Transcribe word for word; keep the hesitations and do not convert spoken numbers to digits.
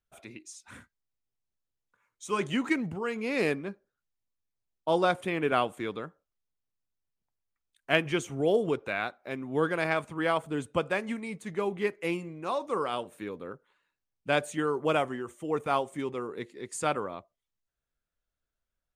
lefties. So, like, you can bring in a left-handed outfielder and just roll with that, and we're going to have three outfielders. But then you need to go get another outfielder. That's your, whatever, your fourth outfielder, et cetera.